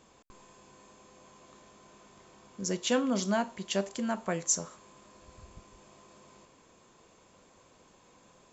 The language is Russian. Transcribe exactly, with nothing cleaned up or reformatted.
зачем нужны отпечатки на пальцах